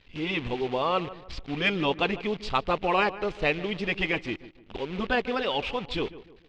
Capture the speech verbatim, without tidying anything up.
হে ভগবান, স্কুলের লকারে কেউ ছাতা পড়া একটা স্যান্ডউইচ রেখে গেছে, গন্ধটা একেবারে অসহ্য।